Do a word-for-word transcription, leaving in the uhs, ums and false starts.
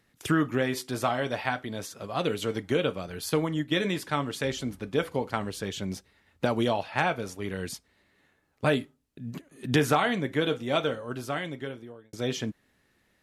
through grace, desire the happiness of others or the good of others. So when you get in these conversations, the difficult conversations that we all have as leaders, like d- desiring the good of the other or desiring the good of the organization,